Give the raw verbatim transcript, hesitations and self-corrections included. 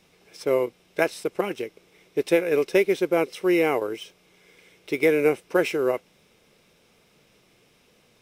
So that's the project. It it'll take us about three hours to get enough pressure up